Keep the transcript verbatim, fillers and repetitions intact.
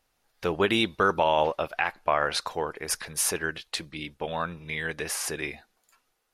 The witty Birbal of Akbar's court is considered to be born near this city.